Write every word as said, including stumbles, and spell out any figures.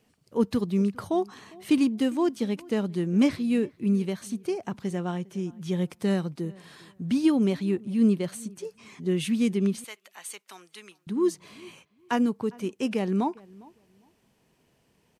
Autour du micro, Philippe Deveau, directeur de Mérieux Université, après avoir été directeur de Bio-Mérieux University de juillet deux mille sept à septembre deux mille douze. À nos côtés également,